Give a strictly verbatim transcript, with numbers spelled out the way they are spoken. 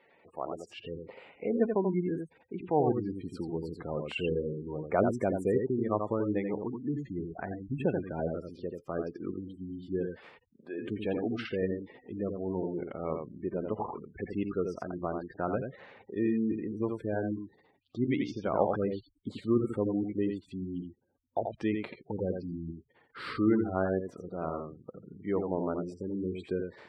woanders zu stellen. Ende vom Lied ist, ich brauche diese viel zu große Couch, nur ganz, ganz selten in ihrer vollen Länge und mir fehlt ein Bücherregal, das ich jetzt bald irgendwie hier durch ein Umstellen in der Wohnung äh, mir dann doch per Tetris an die Wand knalle. Insofern gebe ich dir da auch recht, ich würde vermutlich die Optik oder die Schönheit oder wie auch immer man es nennen möchte,